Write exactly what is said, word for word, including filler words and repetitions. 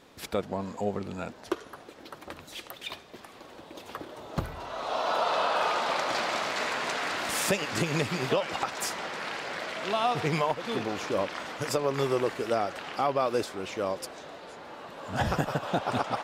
that one over the net. I think Ding Ding got that. Love. Remarkable shot. Let's have another look at that. How about this for a shot?